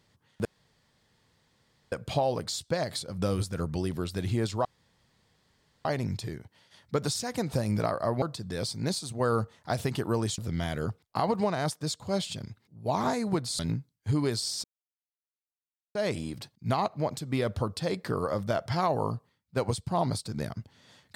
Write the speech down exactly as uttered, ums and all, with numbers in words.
that, that Paul expects of those that are believers that he is writing to. But the second thing that I, I want to this, and this is where I think it really serves the matter, I would want to ask this question. Why would someone who is saved not want to be a partaker of that power that was promised to them?